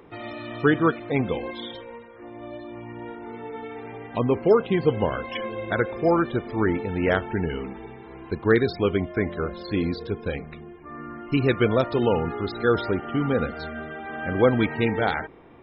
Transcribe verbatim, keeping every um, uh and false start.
Friedrich Engels. On the fourteenth of March, at a quarter to three in the afternoon, the greatest living thinker ceased to think. He had been left alone for scarcely two minutes, and when we came back,